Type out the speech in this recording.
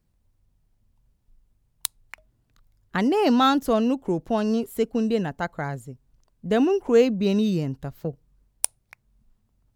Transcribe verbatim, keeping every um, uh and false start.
Anee Mountain no kuropɔn nye Sekunde na Takraze. Dɛm nkurow ebien yi yɛ ntafo.